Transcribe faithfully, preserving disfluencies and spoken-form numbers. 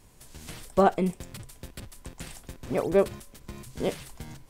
button. Yep, go. Yep.